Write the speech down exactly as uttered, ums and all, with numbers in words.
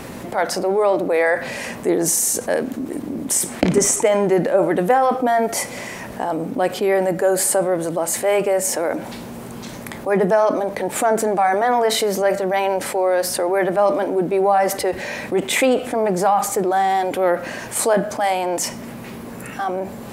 parts of the world where there's uh, distended overdevelopment, um, like here in the ghost suburbs of Las Vegas, or where development confronts environmental issues like the rainforests, or where development would be wise to retreat from exhausted land or floodplains. Um,